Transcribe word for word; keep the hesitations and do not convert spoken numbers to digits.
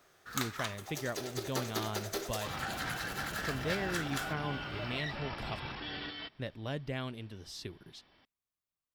you were trying to figure out what was going on, but from there you found a manhole cover that led down into the sewers.